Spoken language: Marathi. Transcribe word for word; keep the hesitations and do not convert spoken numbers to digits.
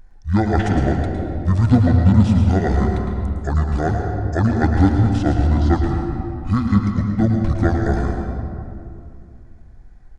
या आश्रमात विविध मंदिरे सुद्धा आहेत आणि ध्यान आणि आध्यात्मिक साधनेसाठी हे एक उत्तम ठिकाण आहे.